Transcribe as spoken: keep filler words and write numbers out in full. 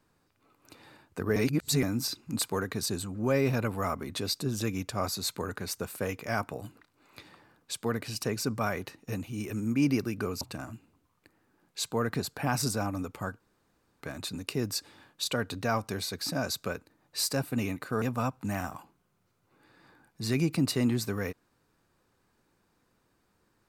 The race begins, and Sportacus is way ahead of Robbie, just as Ziggy tosses Sportacus the fake apple. Sportacus takes a bite, and he immediately goes down. Sportacus passes out on the park bench, and the kids start to doubt their success, but Stephanie encourages them to give up now. Ziggy continues the race.